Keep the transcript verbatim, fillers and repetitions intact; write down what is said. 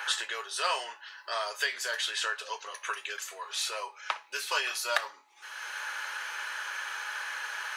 to go to zone, uh, things actually start to open up pretty good for us. So this play is um,